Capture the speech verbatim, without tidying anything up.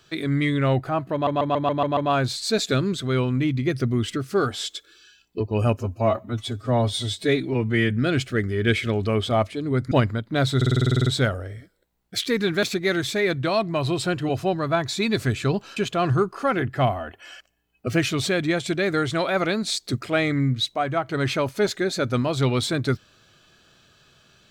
immunocompromised systems will need to get the booster first. Local health departments across the state will be administering the additional dose option with appointment necessary. State investigators say a dog muzzle sent to a former vaccine official just on her credit card. Officials said yesterday there is no evidence to claims by Doctor Michelle Fiscus that the muzzle was sent to